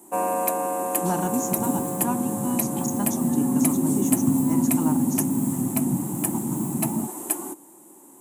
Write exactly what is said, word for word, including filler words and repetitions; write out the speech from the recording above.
Les revistes electròniques estan subjectes als mateixos criteris que la resta.